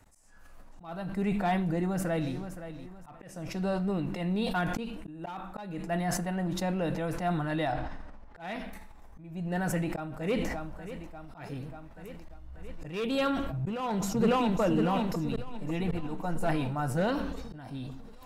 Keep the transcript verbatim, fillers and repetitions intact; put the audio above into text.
Madame Curie कायम गरीबच राहिली. आपल्या संशोधनातून त्यांनी आर्थिक लाभ का घेतला नाही असं त्यांना विचारलं. त्यावेळेस त्या म्हणाल्या, काय मी विज्ञानासाठी काम करीत काम करीत काम आहे. Radium belongs to the people not to me. Radium हे लोकांचं आहे, माझं नाही.